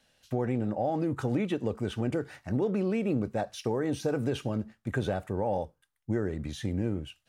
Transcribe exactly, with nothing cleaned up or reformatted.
sporting an all-new collegiate look this winter, and we'll be leading with that story instead of this one because, after all, we're A B C News.